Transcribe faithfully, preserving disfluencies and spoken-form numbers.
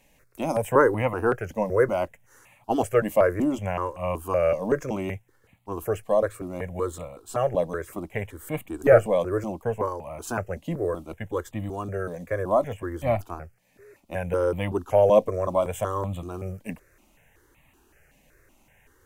Yeah, that's right. We have a heritage going way back, almost thirty-five years now, of uh, originally one of the first products we made was uh, sound libraries for the K two fifty, the yeah. Kurzweil, the original Kurzweil uh, sampling keyboard that people like Stevie Wonder and Kenny Rogers were using yeah. at the time. And uh, they would call up and want to buy the sounds, and then it